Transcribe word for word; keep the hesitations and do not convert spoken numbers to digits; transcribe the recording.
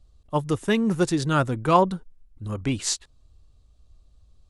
of the thing that is neither God nor beast.